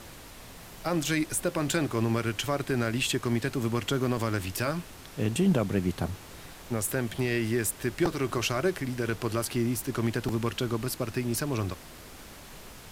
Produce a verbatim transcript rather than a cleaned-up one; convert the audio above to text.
Andrzej Stepanczenko, numer czwarty na liście Komitetu Wyborczego Nowa Lewica. Dzień dobry, witam. Następnie jest Piotr Koszarek, lider podlaskiej listy Komitetu Wyborczego Bezpartyjni Samorządowi.